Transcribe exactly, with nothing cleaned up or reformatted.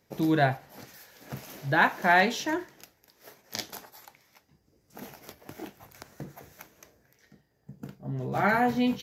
altura da caixa. Vamos lá, gente.